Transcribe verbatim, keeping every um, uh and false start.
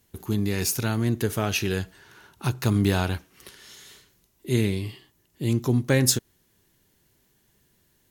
quindi è estremamente facile a cambiare, e, e in compenso